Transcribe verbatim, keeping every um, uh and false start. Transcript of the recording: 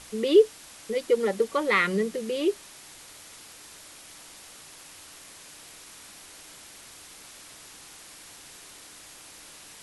Biết, nói chung là tôi có làm nên tôi biết.